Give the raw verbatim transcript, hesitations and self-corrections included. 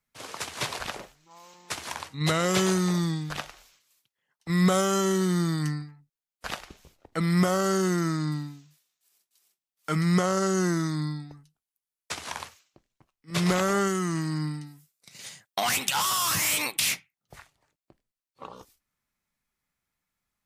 Moan. Moan. A moan. A moan. Moan. Oink oink.